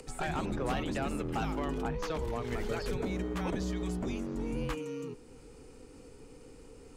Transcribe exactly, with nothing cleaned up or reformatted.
Alright, I'm gliding down the platform. I still have a long way to go.